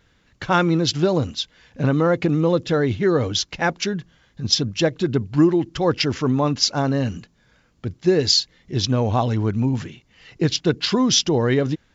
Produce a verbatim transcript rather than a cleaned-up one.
Communist villains and American military heroes captured and subjected to brutal torture for months on end. But this is no Hollywood movie. It's the true story of the